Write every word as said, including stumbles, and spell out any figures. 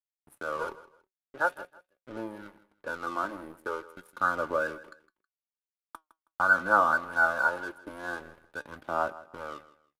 So you have to, I mean, spend the money. So it's just kind of like, I don't know. I mean, I, I understand the impact of